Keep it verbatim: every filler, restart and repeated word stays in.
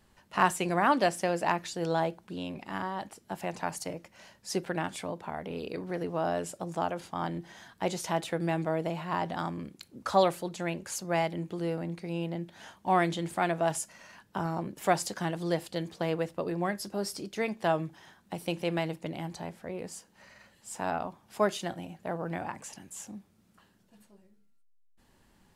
passing around us. So it was actually like being at a fantastic supernatural party. It really was a lot of fun. I just had to remember they had um, colorful drinks, red and blue and green and orange in front of us um, for us to kind of lift and play with, but we weren't supposed to drink them. I think they might have been antifreeze. So fortunately, there were no accidents.